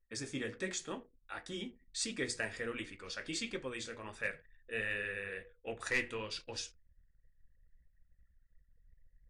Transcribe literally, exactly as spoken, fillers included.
Es decir, el texto aquí sí que está en jeroglíficos. Aquí sí que podéis reconocer eh, objetos, os